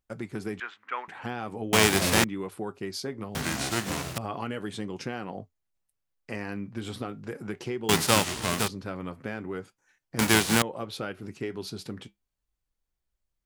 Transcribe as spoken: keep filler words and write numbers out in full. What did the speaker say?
because they just don't have a way to send you a four K signal uh, on every single channel. And there's just not, the, the cable itself doesn't have enough bandwidth, and there's no upside for the cable system to